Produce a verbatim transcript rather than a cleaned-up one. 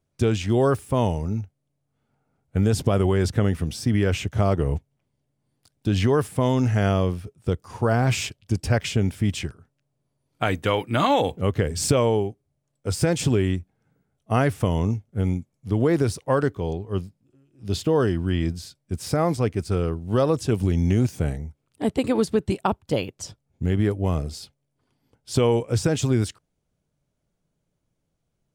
does your phone, and this, by the way, is coming from C B S Chicago, does your phone have the crash detection feature? I don't know. Okay, so essentially, iPhone, and the way this article or the story reads, it sounds like it's a relatively new thing. I think it was with the update. Maybe it was. So essentially, this